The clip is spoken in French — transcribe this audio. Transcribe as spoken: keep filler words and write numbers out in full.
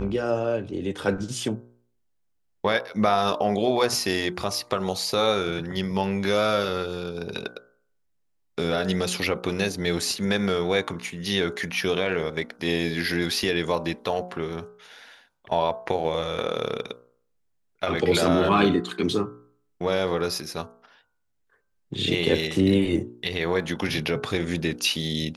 mangas, les, les traditions. Ouais, bah en gros, ouais, c'est principalement ça, euh, ni manga, euh, euh, animation japonaise, mais aussi même, euh, ouais, comme tu dis, euh, culturel, euh, avec des. Je vais aussi aller voir des temples euh, en rapport euh, Par avec rapport aux la. samouraïs, les trucs comme ça. Ouais, voilà, c'est ça. J'ai Et, capté. et ouais, du coup, j'ai déjà prévu des petits,